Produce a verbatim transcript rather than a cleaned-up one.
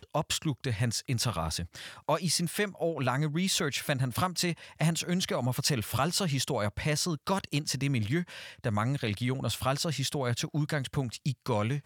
opslugte hans interesse. Og i sin fem år lange research fandt han frem til, at hans ønske om at fortælle frelserhistorier passede godt ind til det miljø, da mange religioners frelserhistorier tog udgangspunkt i golde